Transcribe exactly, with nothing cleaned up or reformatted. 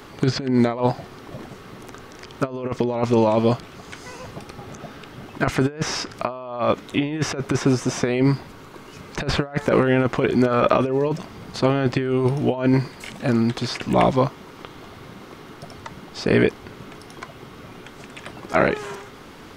loosen that'll that'll load up a lot of the lava. Now for this, uh, you need to set this as the same tesseract that we're gonna put in the other world. So I'm gonna do one and just lava. Save it. All right.